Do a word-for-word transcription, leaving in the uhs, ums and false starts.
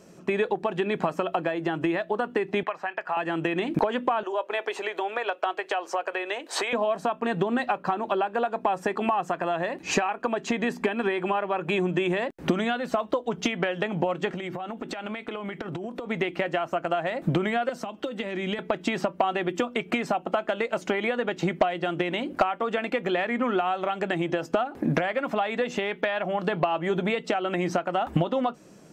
ਧਰਤੀ ਦੇ ਉੱਪਰ ਜਿੰਨੀ ਫਸਲ ਉਗਾਈ ਜਾਂਦੀ ਹੈ ਉਹਦਾ ਤੇਤੀ ਪਰਸੈਂਟ ਖਾ ਜਾਂਦੇ ਨੇ। ਕੁਝ ਭਾਲੂ ਆਪਣੀਆਂ ਪਿਛਲੀ ਦੋਵੇਂ ਲੱਤਾਂ ਤੇ ਚੱਲ ਸਕਦੇ ਨੇ। ਸੀ ਹਾਰਸ ਆਪਣੀਆਂ ਦੋਨੇ ਅੱਖਾਂ ਨੂੰ ਅਲੱਗ-ਅਲੱਗ ਪਾਸੇ ਘੁਮਾ ਸਕਦਾ ਹੈ। ਸ਼ਾਰਕ ਮੱਛੀ ਦੀ ਸਕਿਨ ਰੇਗਮਾਰ ਵਰਗੀ ਹੁੰਦੀ ਹੈ। ਦੁਨੀਆ ਦੀ ਸਭ ਤੋਂ ਉੱਚੀ ਬਿਲਡਿੰਗ ਬੁਰਜ ਖਲੀਫਾ ਨੂੰ ਪਚਾਨਵੇਂ ਕਿਲੋਮੀਟਰ ਦੂਰ ਤੋਂ ਵੀ ਦੇਖਿਆ ਜਾ ਸਕਦਾ ਹੈ। ਦੁਨੀਆ ਦੇ ਸਭ ਤੋਂ ਜ਼ਹਿਰੀਲੇ ਪੱਚੀ ਸੱਪਾਂ ਦੇ ਵਿੱਚੋਂ ਇੱਕੀ ਸੱਪ ਤਾਂ ਇਕੱਲੇ ਆਸਟ੍ਰੇਲੀਆ ਦੇ ਵਿੱਚ ਹੀ ਪਾਏ ਜਾਂਦੇ ਨੇ। ਕਾਟੋ ਜਾਨੀ ਕਿ ਗਲੈਰੀ ਨੂੰ ਲਾਲ ਰੰਗ ਨਹੀਂ ਦਿਸਦਾ। ਡਰੈਗਨ ਫਲਾਈ ਦੇ ਛੇ ਪੈਰ ਹੋਣ ਦੇ ਬਾਵਜੂਦ ਵੀ ਇਹ ਚੱਲ ਨਹੀਂ ਸਕਦਾ। ਮਧੂਮੱਖੀ